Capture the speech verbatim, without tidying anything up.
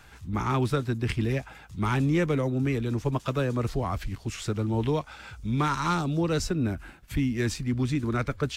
مع وزارة الداخلية، مع النيابة العمومية لأنه فما قضايا مرفوعة في خصوص هذا الموضوع، مع مراسلنا في سيدي بوزيد، ونعتقدش